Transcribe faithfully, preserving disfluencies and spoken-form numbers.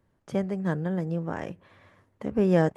Trên tinh thần nó là như vậy. Thế bây giờ